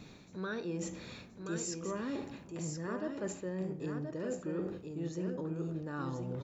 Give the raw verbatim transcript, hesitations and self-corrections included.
Mine is describe another person in the group using only nouns